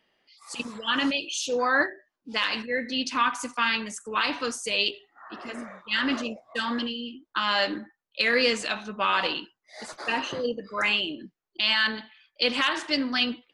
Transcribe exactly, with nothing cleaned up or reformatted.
So you want to make sure that you're detoxifying this glyphosate because it's damaging so many um, areas of the body, especially the brain. And it has been linked